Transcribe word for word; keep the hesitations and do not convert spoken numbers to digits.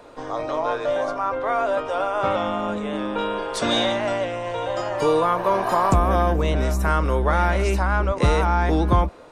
I know that it is my brother, yeah. Twin. Who I'm gon' call when it's time to ride? Who gon'